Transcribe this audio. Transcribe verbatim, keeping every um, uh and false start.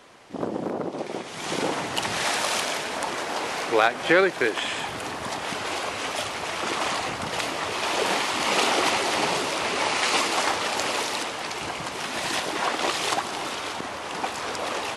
Black jellyfish.